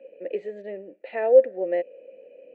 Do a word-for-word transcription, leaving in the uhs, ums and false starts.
is an empowered woman